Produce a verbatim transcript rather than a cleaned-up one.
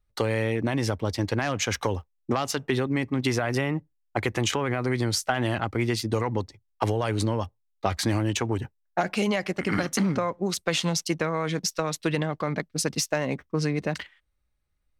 to je na nezaplatené, to je najlepšia škola. dvadsaťpäť odmietnutí za deň a keď ten človek na druhý deň vstane a príde ti do roboty a volajú znova, tak z neho niečo bude. A aké je nejaké také percento úspešnosti toho, že z toho studeného kontaktu sa ti stane exkluzivita?